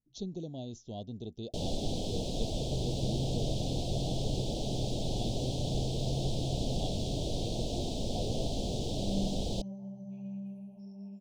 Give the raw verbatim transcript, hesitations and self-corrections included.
ചഞ്ചലമായ സ്വാതന്ത്ര്യത്തെ